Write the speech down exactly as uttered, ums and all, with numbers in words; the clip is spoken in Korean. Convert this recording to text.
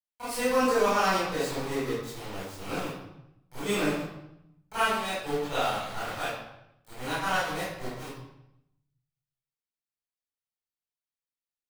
세 번째로 하나님께서 우리에게 주신 말씀은 우리는 하나님의 도구다라는 말. 우리는 하나님의 도구.